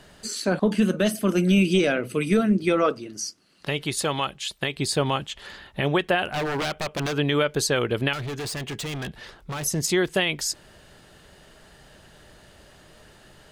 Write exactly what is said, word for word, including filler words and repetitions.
I hope you the best for the new year, for you and your audience. Thank you so much. Thank you so much. And with that, I will wrap up another new episode of Now Hear This Entertainment. My sincere thanks